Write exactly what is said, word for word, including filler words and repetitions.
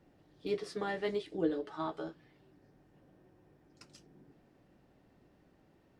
Jedes Mal, wenn ich Urlaub habe.